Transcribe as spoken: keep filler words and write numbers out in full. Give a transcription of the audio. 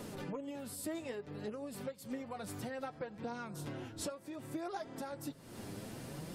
When you sing it, it always makes me want to stand up and dance. So if you feel like dancing,